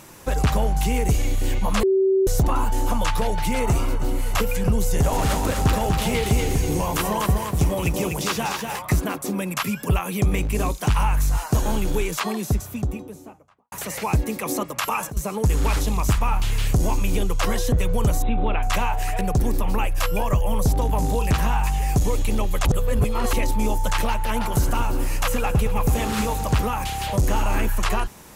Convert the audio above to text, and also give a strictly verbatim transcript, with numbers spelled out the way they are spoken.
Better go get it. My man spot, I'ma go get it. If you lose it all, you better go get it. Where I'm from, you only get one shot. Cause not too many people out here make it out the ox. The only way is when you're six feet deep inside the box. That's why I think outside the box, cause I know they watching my spot. Want me under pressure, they wanna see what I got. In the booth, I'm like water on a stove, I'm boiling hot. Working over the wind, catch me off the clock, I ain't gon' stop till I get my family off the block. Oh God, I ain't forgot.